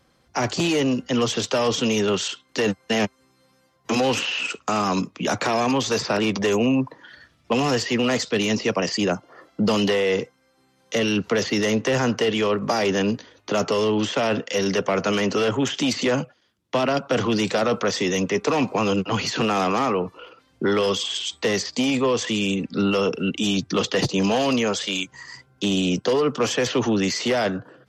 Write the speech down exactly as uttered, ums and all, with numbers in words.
Aquí en, en los Estados Unidos tenemos, um, acabamos de salir de un, vamos a decir, una experiencia parecida, donde el presidente anterior, Biden, trató de usar el Departamento de Justicia para perjudicar al presidente Trump cuando no hizo nada malo. Los testigos y, lo, y los testimonios y, y todo el proceso judicial